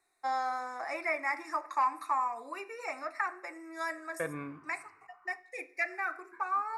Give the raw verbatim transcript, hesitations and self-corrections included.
เออไอ้ไรนะที่เขาคล้องคออุ้ยพี่เห็นเขาทำเป็นเงินมาเป็นแม็กแม็กติดกันนะคุณปอ